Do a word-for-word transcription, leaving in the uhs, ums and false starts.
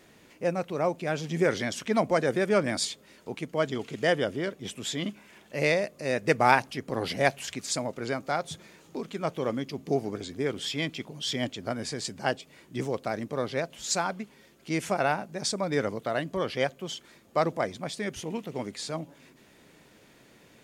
é natural que haja divergência. O que não pode haver é violência. O que pode, o que deve haver, isto sim, é, é debate, projetos que são apresentados, porque, naturalmente, o povo brasileiro, ciente e consciente da necessidade de votar em projetos, sabe que fará dessa maneira, votará em projetos para o país. Mas tenho absoluta convicção